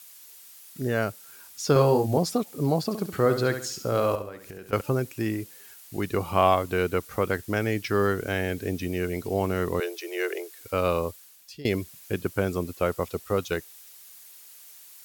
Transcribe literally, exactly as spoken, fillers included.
Yeah. So most of most of the projects, uh, like uh, definitely, we do have the, the product manager and engineering owner or engineering uh, team. It depends on the type of the project.